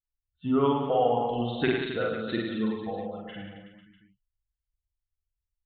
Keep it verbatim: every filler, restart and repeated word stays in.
zero four two six seven six zero four one three.